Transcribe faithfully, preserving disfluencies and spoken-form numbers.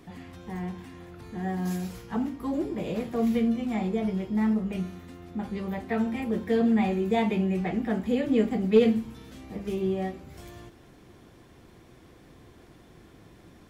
à, à, ấm cúng để tôn vinh cái ngày gia đình Việt Nam của mình. Mặc dù là trong cái bữa cơm này thì gia đình thì vẫn còn thiếu nhiều thành viên, bởi vì